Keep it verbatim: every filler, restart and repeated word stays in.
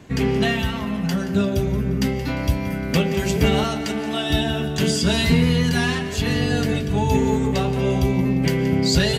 Down her door, but there's nothing left to say. That Chevy four by four said